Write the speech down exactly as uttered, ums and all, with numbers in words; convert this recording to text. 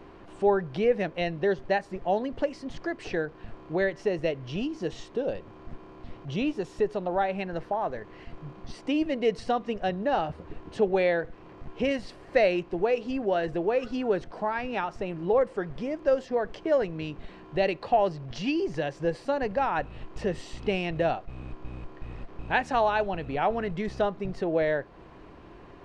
Forgive him. And there's that's the only place in Scripture where it says that Jesus stood. Jesus sits on the right hand of the Father. Stephen did something enough to where his faith, the way he was, the way he was crying out, saying, Lord, forgive those who are killing me, that it caused Jesus, the Son of God, to stand up. That's how I want to be. I want to do something to where